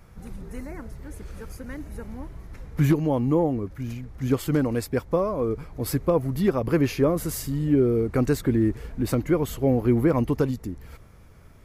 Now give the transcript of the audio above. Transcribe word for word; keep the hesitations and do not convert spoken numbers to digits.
Du délai un petit peu, c'est plusieurs semaines, plusieurs mois? Plusieurs mois, non. Plus, plusieurs semaines, on n'espère pas. Euh, on ne sait pas vous dire à brève échéance si, euh, quand est-ce que les, les sanctuaires seront réouverts en totalité.